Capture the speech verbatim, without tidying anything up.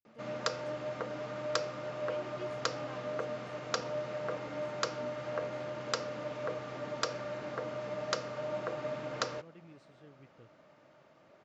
Not even associated with the